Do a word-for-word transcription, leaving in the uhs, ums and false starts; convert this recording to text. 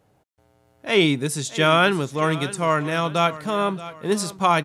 Hey, this is John with Learning Guitar Now dot com, and this is podcast